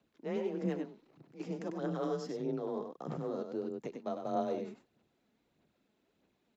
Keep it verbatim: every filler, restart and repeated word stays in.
Then you can you can come my house and you know uh, to take bath.